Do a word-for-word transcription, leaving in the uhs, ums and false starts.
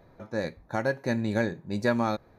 கடற்கன்னிகள் நிஜமாக